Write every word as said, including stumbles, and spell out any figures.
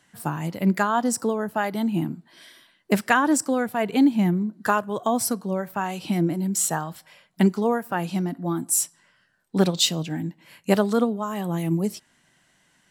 and God is glorified in him. If God is glorified in him, God will also glorify him in himself and glorify him at once. Little children, yet a little while I am with you.